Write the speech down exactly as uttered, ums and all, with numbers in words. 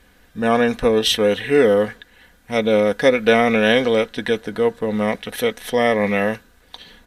mounting post right here. Had to cut it down and angle it to get the GoPro mount to fit flat on there.